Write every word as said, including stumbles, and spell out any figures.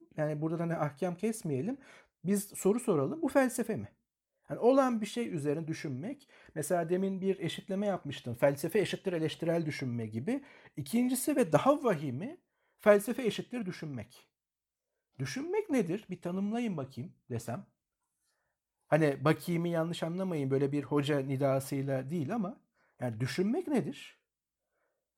Yani burada da ne ahkam kesmeyelim. Biz soru soralım. Bu felsefe mi? Yani olan bir şey üzerine düşünmek. Mesela demin bir eşitleme yapmıştım. Felsefe eşittir eleştirel düşünme gibi. İkincisi ve daha vahimi felsefe eşittir düşünmek. Düşünmek nedir? Bir tanımlayın bakayım desem. Hani bakayımı yanlış anlamayın, böyle bir hoca nidasıyla değil ama yani düşünmek nedir?